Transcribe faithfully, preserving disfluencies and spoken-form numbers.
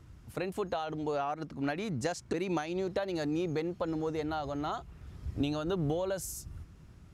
front food ஆடும்போது ஆடுறதுக்கு முன்னாடி ஜஸ்ட் வெரி மைன்யூட்டாக நீங்கள் நீ பெண்ட் பண்ணும்போது என்ன ஆகும்னா நீங்கள் வந்து போலஸ்